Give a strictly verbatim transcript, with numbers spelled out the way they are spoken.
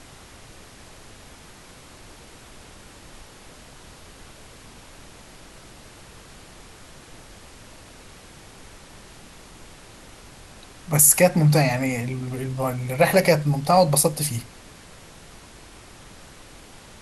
بس كانت ممتعة يعني، ال- ال- الرحلة كانت ممتعة واتبسطت فيها.